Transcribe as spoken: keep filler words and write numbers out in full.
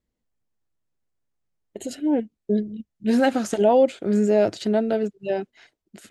Ja, total. Wir wir sind einfach sehr laut, wir sind sehr durcheinander, wir sind sehr